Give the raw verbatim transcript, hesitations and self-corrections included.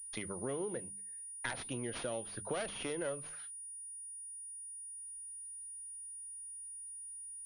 to your room and asking yourselves the question of,